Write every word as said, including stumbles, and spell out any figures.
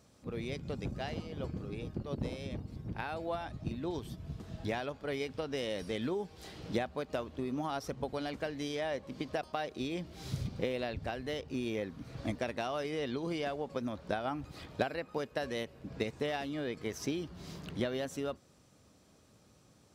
Proyectos de calle, los proyectos de agua y luz. Ya los proyectos de, de luz, ya pues tuvimos hace poco en la alcaldía de Tipitapa y el alcalde y el encargado ahí de luz y agua pues nos daban la respuesta de, de este año de que sí, ya habían sido